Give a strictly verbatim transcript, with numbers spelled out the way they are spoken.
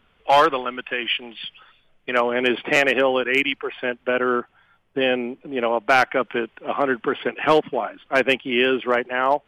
are the limitations, you know, and is Tannehill at eighty percent better than, you know, a backup at one hundred percent health-wise? I think he is right now.